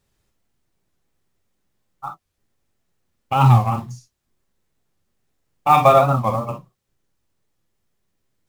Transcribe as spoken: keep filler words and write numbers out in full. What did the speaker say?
हाँ हाँ हाँ हाँ, बराबर बराबर।